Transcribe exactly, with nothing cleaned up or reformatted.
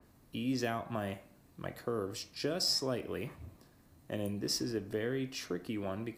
ease out my, my curves just slightly. And then this is a very tricky one